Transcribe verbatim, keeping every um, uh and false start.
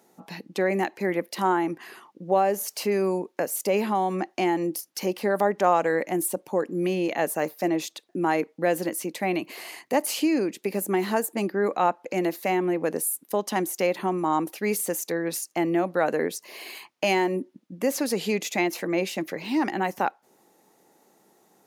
during that period of time was to uh, stay home and take care of our daughter and support me as I finished my residency training. That's huge because my husband grew up in a family with a full-time stay-at-home mom, three sisters, and no brothers. And this was a huge transformation for him. And I thought,